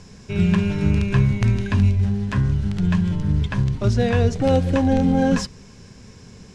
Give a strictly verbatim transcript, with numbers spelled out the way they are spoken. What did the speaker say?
'Cause there's nothing in this